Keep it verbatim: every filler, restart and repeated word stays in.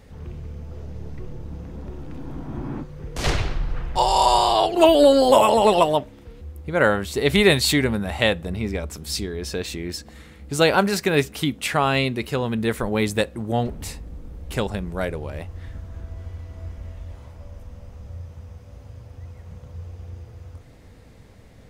Oh! He better, if he didn't shoot him in the head, then he's got some serious issues. He's like, I'm just gonna keep trying to kill him in different ways that won't kill him right away.